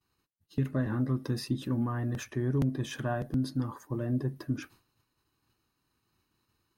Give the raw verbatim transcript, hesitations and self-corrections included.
Hierbei handelt es sich um eine Störung des Schreibens nach vollendetem Sprechen.